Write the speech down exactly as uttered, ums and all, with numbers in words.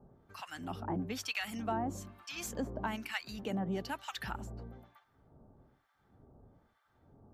Kommen noch ein wichtiger Hinweis. Dies ist ein K I-generierter Podcast.